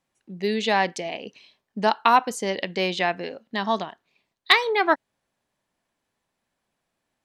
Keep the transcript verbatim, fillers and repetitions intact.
Vuja-de, the opposite of deja vu. Now hold on. I ain't never